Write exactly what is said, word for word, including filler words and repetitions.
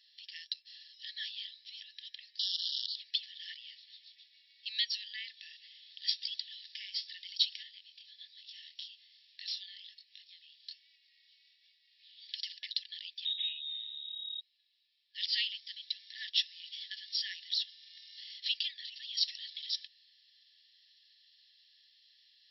Anna era un vero e proprio caos, riempiva l'aria. In mezzo all'erba, la stridula orchestra delle cicale metteva mano agli archi per suonare l'accompagnamento. Non potevo più tornare indietro. Alzai lentamente un braccio e avanzai verso il lupo, finché non arrivai a sfiorarne le spalle.